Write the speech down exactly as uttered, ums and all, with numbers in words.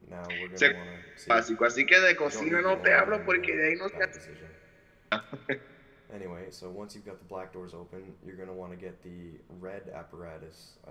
Now we're going to want to see. Básico, así que de cocina no te hablo porque de ahí no te... Anyway, so once you've got the black doors open, you're going to want to get the red apparatus